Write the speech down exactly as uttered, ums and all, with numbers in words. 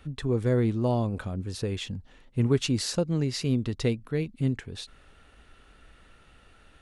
to a very long conversation, in which he suddenly seemed to take great interest.